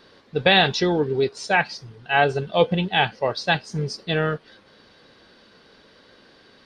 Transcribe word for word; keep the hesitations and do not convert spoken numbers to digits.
The band toured with Saxon as an opening act for Saxon's Inner